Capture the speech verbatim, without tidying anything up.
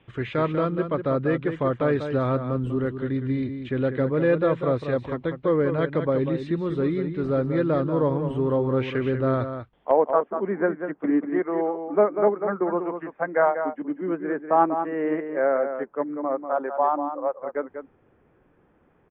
فشار لاندې پتا دی کې فاټا اصلاحات منزور کړي دي چې لکه بلې د افراسیاب خټک په وینا قبایلی سیمو ځای انتظامیه لا نور هم زور اور شوې ده او تاسو ولیدل چې په تیرو لږ ورځو کې څنګه جنوبي وزیرستان کې چې کوم طالبان راڅرګند